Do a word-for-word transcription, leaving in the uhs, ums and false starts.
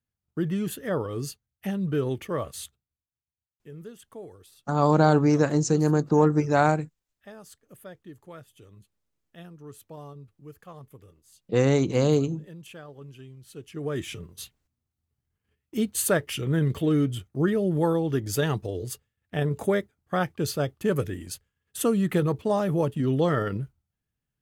reduce errors, and build trust. In this course, ahora olvida, enséñame tú a olvidar. Ask effective questions and respond with confidence. Hey, hey. In challenging situations. Each section includes real-world examples and quick practice activities so you can apply what you learn